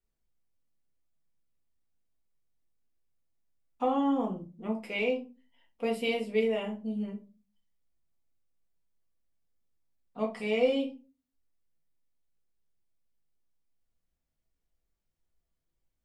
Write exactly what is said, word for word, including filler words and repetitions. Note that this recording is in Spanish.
Oh, ok. Pues sí es vida. Ujú. Ok.